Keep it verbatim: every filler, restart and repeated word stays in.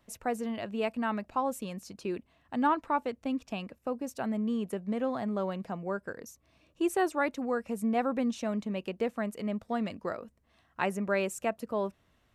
As president of the Economic Policy Institute, a nonprofit think tank focused on the needs of middle and low-income workers. He says right to work has never been shown to make a difference in employment growth. Eisenbray is skeptical